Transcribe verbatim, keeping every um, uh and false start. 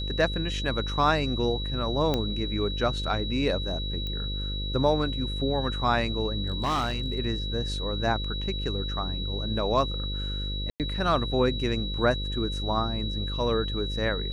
The definition of a triangle can alone give you a just idea of that figure. The moment you form a triangle in your mind, it is this or that particular triangle and no other, and you cannot avoid giving breadth to its lines and color to its area.